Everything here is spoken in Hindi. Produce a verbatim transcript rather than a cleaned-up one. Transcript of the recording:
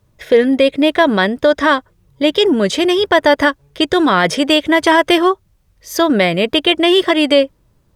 फिल्म देखने का मन तो था, लेकिन मुझे नहीं पता था कि तुम आज ही देखना चाहते हो, सो मैंने टिकट नहीं खरीदे।